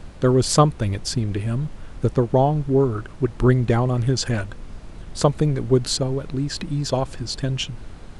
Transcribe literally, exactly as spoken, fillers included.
There was something, it seemed to him, that the wrong word would bring down on his head, something that would so at least ease off his tension.